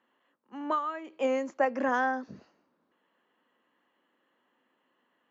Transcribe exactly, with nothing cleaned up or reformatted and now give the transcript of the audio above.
Мой инстаграм.